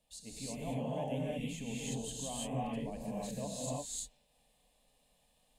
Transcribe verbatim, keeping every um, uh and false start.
If you're not already, be sure to subscribe to My First Thoughts.